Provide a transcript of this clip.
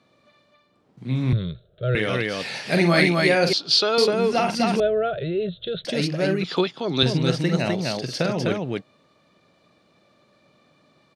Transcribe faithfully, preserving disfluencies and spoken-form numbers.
Hmm. Very, very odd. Anyway, anyway yes, so, so that is where we're at. It is just, just a very quick one. There's nothing, nothing else to tell. To tell.